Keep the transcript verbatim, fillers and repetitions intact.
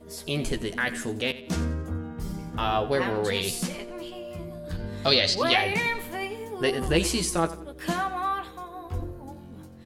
into the actual game. Uh, where were we? Oh yes, yeah. Lacey's thoughts.